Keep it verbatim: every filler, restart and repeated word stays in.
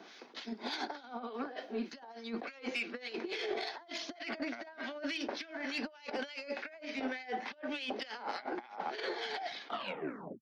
Oh, let me down, you crazy thing. I set a good example with these children. You go acting like a crazy man. Put me down.